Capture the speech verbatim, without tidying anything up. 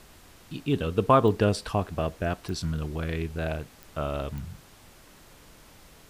you know, the Bible does talk about baptism in a way that um,